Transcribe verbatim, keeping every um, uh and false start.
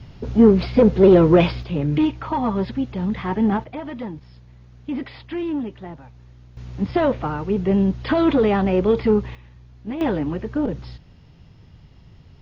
You simply arrest him. Because we don't have enough evidence. He's extremely clever. And so far, we've been totally unable to nail him with the goods.